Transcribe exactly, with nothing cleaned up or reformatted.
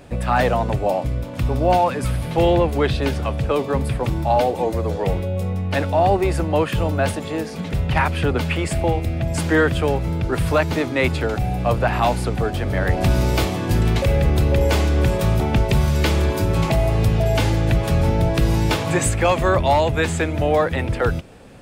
and tie it on the wall. The wall is full of wishes of pilgrims from all over the world. And all these emotional messages capture the peaceful, spiritual, reflective nature of the House of Virgin Mary. Discover all this and more in Turkey.